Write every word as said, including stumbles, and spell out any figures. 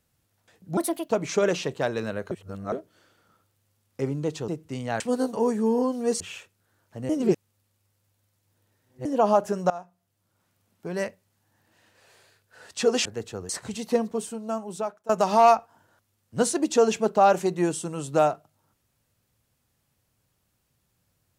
Bu çünkü tabii şöyle şekerlenerek açılıyor. Evinde çalıştığın yer. Çalışmanın oyun ve hani en rahatında böyle çalış, çalış. Sıkıcı temposundan uzakta daha nasıl bir çalışma tarif ediyorsunuz da